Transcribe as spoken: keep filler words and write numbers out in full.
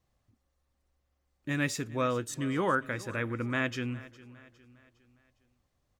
And I said, well, it's New York. I said, I would imagine